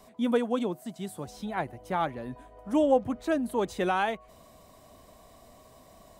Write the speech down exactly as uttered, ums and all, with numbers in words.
因为我有自己所心爱的家人。若我不振作起来，